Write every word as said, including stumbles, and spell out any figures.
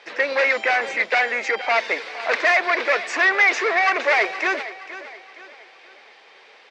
The thing where you're going through, don't lose your puppy. Okay, everybody got two minutes for water break. Good.